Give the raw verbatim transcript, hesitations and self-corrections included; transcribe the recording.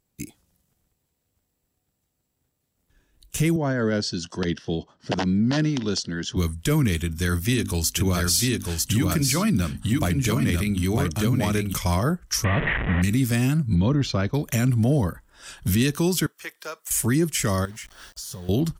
K Y R S is grateful for the many listeners who have donated their vehicles to us. Their vehicles to you us. can join them you by donating them your by unwanted car, truck, minivan, motorcycle, and more. Vehicles are picked up free of charge, sold,